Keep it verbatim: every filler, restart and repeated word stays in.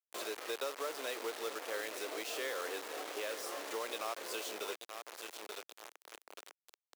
that, that does resonate with libertarians that we share. He has joined in opposition to the opposition to the